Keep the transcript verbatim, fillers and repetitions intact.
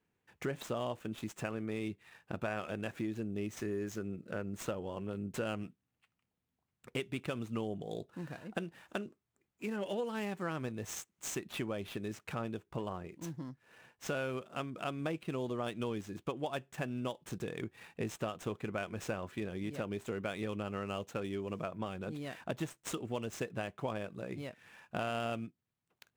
drifts off, and she's telling me about her nephews and nieces and, and so on, and um, it becomes normal. Okay. And, and you know, all I ever am in this situation is kind of polite. Mm-hmm. So I'm I'm making all the right noises, but what I tend not to do is start talking about myself. You know, you yeah. tell me a story about your nana and I'll tell you one about mine. I, yeah. I just sort of want to sit there quietly. Yeah. Um,